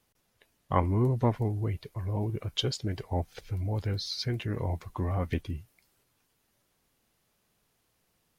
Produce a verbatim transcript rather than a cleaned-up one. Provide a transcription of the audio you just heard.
A movable weight allowed adjustment of the model's center of gravity.